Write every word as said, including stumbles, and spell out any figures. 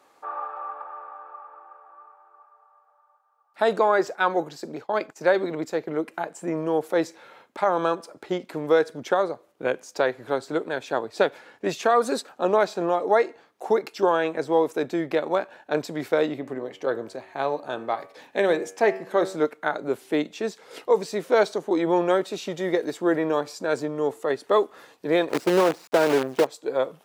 Hey guys, and welcome to Simply Hike. Today we're going to be taking a look at the North Face Paramount Peak convertible trouser. Let's take a closer look now, shall we? So these trousers are nice and lightweight, quick drying as well if they do get wet, and to be fair, you can pretty much drag them to hell and back. Anyway, let's take a closer look at the features. Obviously, first off, what you will notice, you do get this really nice snazzy North Face belt. Again, it's a nice standard just uh,